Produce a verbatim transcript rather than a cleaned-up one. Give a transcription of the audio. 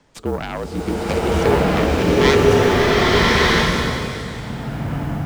Score hours, you can take a short